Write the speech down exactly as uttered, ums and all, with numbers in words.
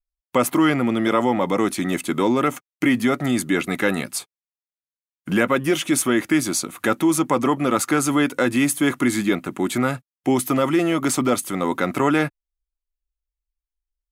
Построенному на мировом обороте нефтедолларов придет неизбежный конец. Для поддержки своих тезисов Катузо подробно рассказывает о действиях президента Путина по установлению государственного контроля